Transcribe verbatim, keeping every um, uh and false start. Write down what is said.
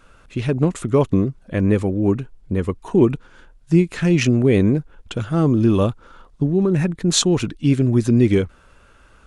He had not forgotten, and never would, never could, the occasion when, to harm Lilla, the woman had consorted even with the nigger.